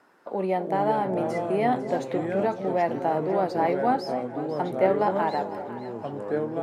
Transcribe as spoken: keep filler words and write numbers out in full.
Orientada a migdia, d'estructura coberta a dues aigües, amb teula àrab.